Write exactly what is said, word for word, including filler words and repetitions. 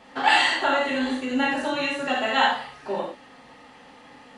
食べてるんですけど、なんかそういう姿がこう